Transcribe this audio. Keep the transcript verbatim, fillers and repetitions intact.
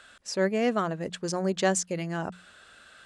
Sergey Ivanovich was only just getting up.